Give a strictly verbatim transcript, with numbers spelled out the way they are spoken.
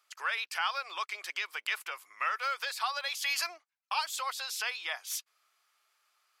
Grey Talon looking to give the gift of murder this holiday season? Our sources say yes.